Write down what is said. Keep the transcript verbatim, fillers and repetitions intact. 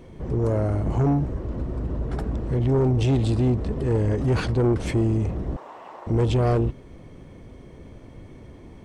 وهم اليوم جيل جديد يخدم في مجال